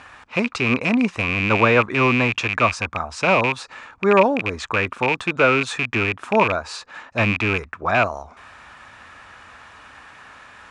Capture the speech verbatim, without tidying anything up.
Hating anything in the way of ill-natured gossip ourselves, we're always grateful to those who do it for us, and do it well.